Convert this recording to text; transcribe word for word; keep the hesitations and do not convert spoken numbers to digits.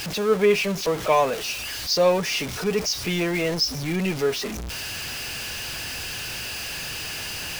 to revision for college, so she could experience university.